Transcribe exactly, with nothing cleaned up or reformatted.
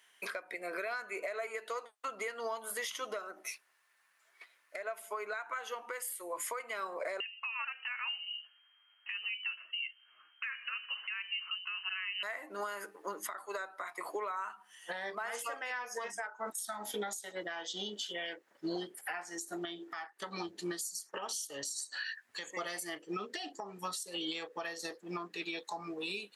em Campina Grande, ela ia todo dia no ônibus de estudante. Ela foi lá para João Pessoa. Foi não, ela... Né, numa faculdade particular. É, mas, mas também, às vezes, a condição financeira da gente, é muito, às vezes, também impacta muito nesses processos. Porque, sim, por exemplo, não tem como você ir, eu, por exemplo, não teria como ir